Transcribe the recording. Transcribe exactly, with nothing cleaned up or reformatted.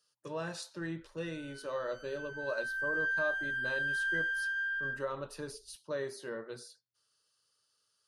The last three plays are available as photocopied manuscripts from Dramatists Play Service.